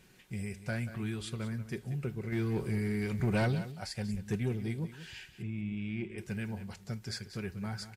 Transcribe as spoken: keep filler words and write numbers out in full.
Eh, está incluido solamente un recorrido eh, rural hacia el interior, digo, y eh, tenemos bastantes sectores más